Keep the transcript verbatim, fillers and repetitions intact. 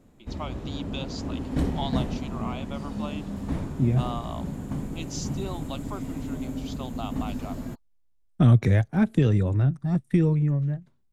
It's probably the best like online shooter I have ever played. Yeah. Um, it's still like first-person shooter games are still not my genre. Okay, I feel you on that. I feel you on that.